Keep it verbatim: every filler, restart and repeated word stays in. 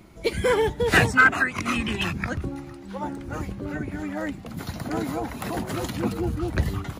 That's not her eating. Come on, hurry, hurry, hurry, hurry. Hurry, go, go, go, go, go, go.